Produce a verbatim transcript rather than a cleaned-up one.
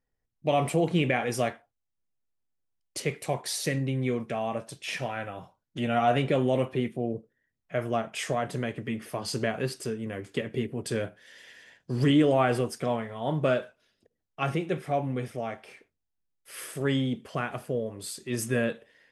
What I'm talking about is like TikTok sending your data to China. You know, I think a lot of people have like tried to make a big fuss about this to, you know, get people to realize what's going on. But I think the problem with like free platforms is that